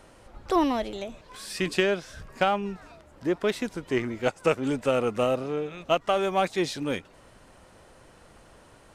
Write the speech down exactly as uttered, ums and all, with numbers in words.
Tunurile. Sincer, cam depășită tehnica asta militară, dar atât avem acces și noi.